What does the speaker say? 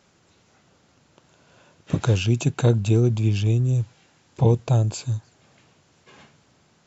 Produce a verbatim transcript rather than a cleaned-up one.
покажите как делать движение по танцы